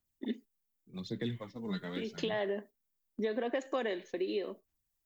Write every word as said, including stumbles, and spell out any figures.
No sé qué les pasa por la Sí, cabeza, ¿eh? claro. Yo creo que es por el frío.